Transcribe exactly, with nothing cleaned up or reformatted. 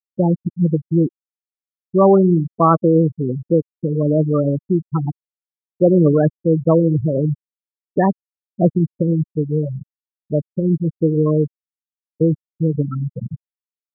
That's kind of great. Throwing bottles or books or whatever at a teapot, getting arrested, going home. That doesn't change the world. What changes the world is organizing.